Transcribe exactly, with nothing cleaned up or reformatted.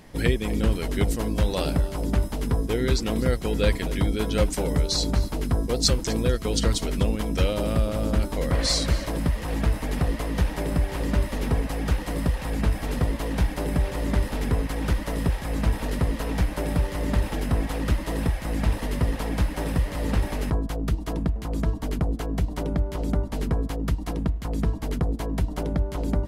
Hating know the good from the liar. There is no miracle that can do the job for us, but something lyrical starts with knowing the chorus.